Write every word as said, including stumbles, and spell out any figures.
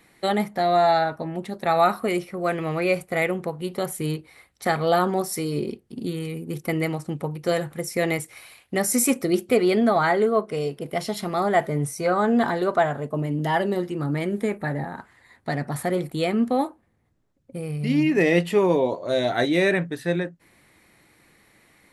estaba con mucho trabajo y dije, bueno, me voy a distraer un poquito, así charlamos y, y distendemos un poquito de las presiones. No sé si estuviste viendo algo que, que te haya llamado la atención, algo para recomendarme últimamente para, para pasar el tiempo. Eh, Y de hecho, eh, ayer empecé